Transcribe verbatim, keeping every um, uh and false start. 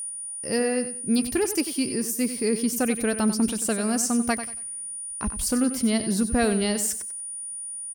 niektóre z tych, z tych historii, które tam są przedstawione, są tak absolutnie, zupełnie